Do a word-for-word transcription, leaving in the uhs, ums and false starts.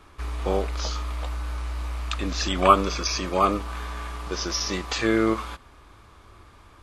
volts in C one. This is C one. This is C two.